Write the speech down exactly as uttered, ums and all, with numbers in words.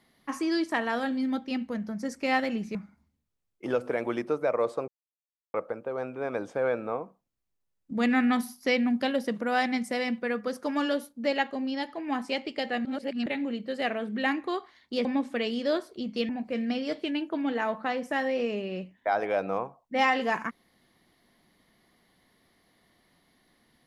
ácido y salado al mismo tiempo, entonces queda delicioso. Y los triangulitos de arroz son que de repente venden en el Seven, ¿no? Bueno, no sé, nunca los he probado en el Seven, pero pues como los de la comida como asiática, también los triangulitos de arroz blanco y es como freídos y tienen como que en medio tienen como la hoja esa de... de alga, ¿no? De alga.